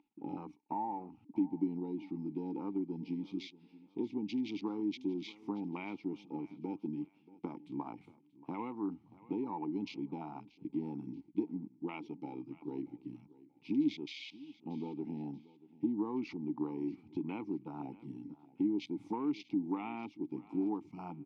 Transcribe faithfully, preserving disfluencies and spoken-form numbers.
of all people being raised from the dead other than Jesus is when Jesus raised his friend Lazarus of Bethany back to life. However, they all eventually died again and didn't rise up out of the grave again. Jesus, on the other hand, he rose from the grave to never die again. He was the first to rise with a glorified